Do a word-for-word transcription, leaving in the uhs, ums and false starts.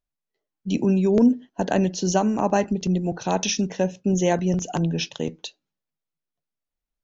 Die Union hat eine Zusammenarbeit mit den demokratischen Kräften Serbiens angestrebt.